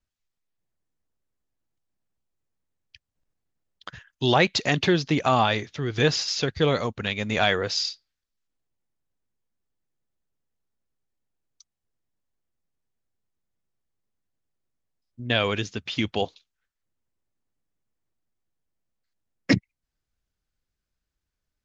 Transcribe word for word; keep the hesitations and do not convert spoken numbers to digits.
Light enters the eye through this circular opening in the iris. No, it is the pupil.